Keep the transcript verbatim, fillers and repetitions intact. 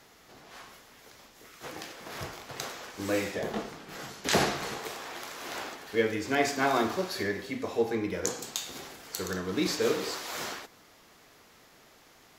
lay it down. We have these nice nylon clips here to keep the whole thing together. So we're going to release those.